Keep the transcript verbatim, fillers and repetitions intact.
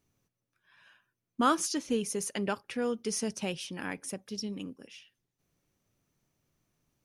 Master thesis and doctoral dissertation are accepted in English.